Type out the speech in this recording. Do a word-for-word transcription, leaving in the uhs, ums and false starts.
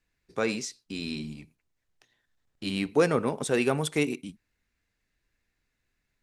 país y, y bueno, ¿no? O sea, digamos que